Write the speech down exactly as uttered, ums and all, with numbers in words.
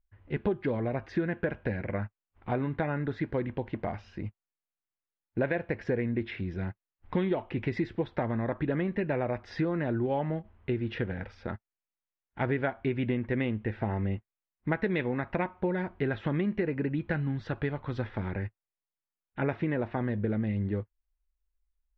e poggiò la razione per terra, allontanandosi poi di pochi passi. La Vertex era indecisa, con gli occhi che si spostavano rapidamente dalla razione all'uomo e viceversa. Aveva evidentemente fame, ma temeva una trappola e la sua mente regredita non sapeva cosa fare. Alla fine la fame ebbe la meglio.